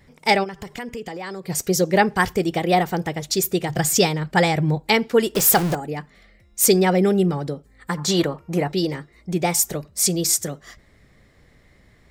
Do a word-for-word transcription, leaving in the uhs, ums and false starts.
Era un attaccante italiano che ha speso gran parte di carriera fantacalcistica tra Siena, Palermo, Empoli e Sampdoria. Segnava in ogni modo, a giro, di rapina, di destro, sinistro.